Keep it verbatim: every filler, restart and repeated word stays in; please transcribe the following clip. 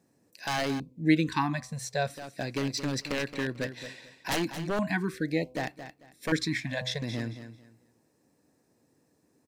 I reading comics and stuff, uh, getting to know his character, but I won't ever forget that first introduction to him.